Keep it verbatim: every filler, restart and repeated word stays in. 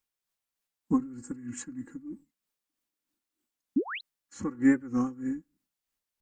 ഓരോരുത്തരെയും ക്ഷണിക്കുന്നു. സ്വർഗീയ പിതാവേ,